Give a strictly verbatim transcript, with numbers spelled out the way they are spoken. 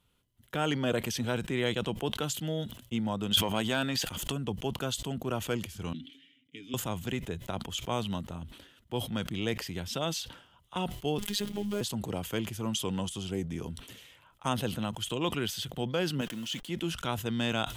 Καλημέρα και συγχαρητήρια για το podcast μου. Είμαι ο Αντώνης Βαβαγιάννης. Αυτό είναι το podcast των κουραφέλκυθρων. Εδώ θα βρείτε τα αποσπάσματα που έχουμε επιλέξει για σας από τις εκπομπές των κουραφέλκυθρων στο Νόστος Radio. Αν θέλετε να ακούσετε ολόκληρες τις εκπομπές με τη μουσική τους κάθε μέρα